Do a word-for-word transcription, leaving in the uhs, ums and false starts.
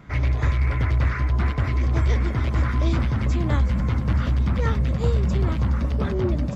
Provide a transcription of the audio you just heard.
Turn off. No, turn off. One minute.